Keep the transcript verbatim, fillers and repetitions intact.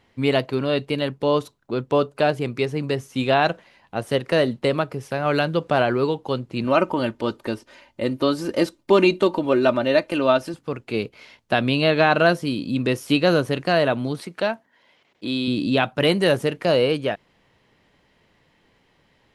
Mira que uno detiene el post, el podcast y empieza a investigar acerca del tema que están hablando para luego continuar con el podcast. Entonces es bonito como la manera que lo haces porque también agarras y investigas acerca de la música y, y aprendes acerca de ella.